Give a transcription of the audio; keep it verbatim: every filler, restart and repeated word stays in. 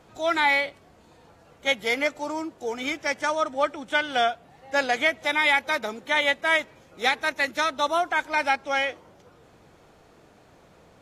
कोण आहे की जेणेकरून कोणीही त्याच्यावर बोट उचललं तर लगेच त्यांना याचा धमक्या येत आहेत, याचा त्यांच्यावर दबाव टाकला जातोय।